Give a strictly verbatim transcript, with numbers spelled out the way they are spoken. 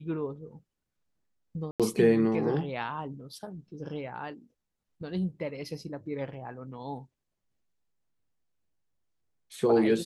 peligroso. No ¿Por qué distinguen que es no? real, no saben que es real. No les interesa si la piel es real o no. Sí, Para obvio, ellos